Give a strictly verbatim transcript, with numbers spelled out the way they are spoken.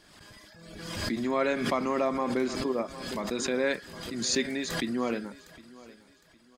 Pinuaren panorama belztu da, batez ere insignis pinuarena.